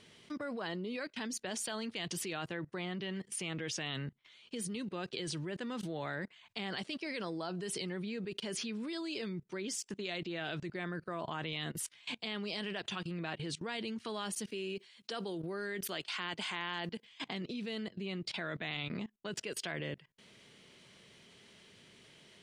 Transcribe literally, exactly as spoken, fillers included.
Number one, New York Times bestselling fantasy author Brandon Sanderson. His new book is Rhythm of War, and I think you're going to love this interview because he really embraced the idea of the Grammar Girl audience. And we ended up talking about his writing philosophy, double words like had had, and even the interrobang. Let's get started.